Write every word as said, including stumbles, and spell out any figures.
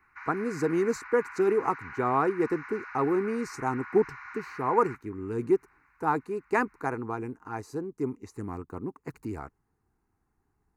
پننِس زٔمیٖنس پٮ۪ٹھ ژٲرِو اکھ جاے ییٚتٮ۪ن تُہۍ عوٲمی سرٛانہٕ کٹھ تہٕ شاور ہیٚکِو لٲگِتھ تاکہ کیمپ کرن والٮ۪ن آسن تِم استعمال کرنُک اختیار۔